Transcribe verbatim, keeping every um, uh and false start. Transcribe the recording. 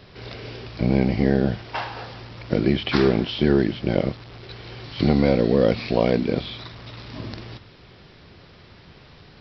And then here are these two are in series now. So no matter where I slide this,